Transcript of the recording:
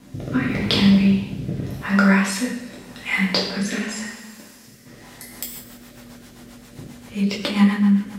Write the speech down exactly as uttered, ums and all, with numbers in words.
Fire can be aggressive and possessive. It can